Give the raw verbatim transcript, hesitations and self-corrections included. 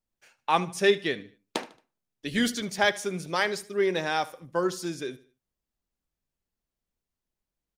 I'm taking the Houston Texans minus three and a half versus